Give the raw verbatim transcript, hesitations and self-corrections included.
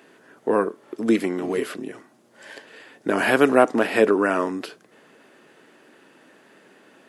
or leaving away from you. Now, I haven't wrapped my head around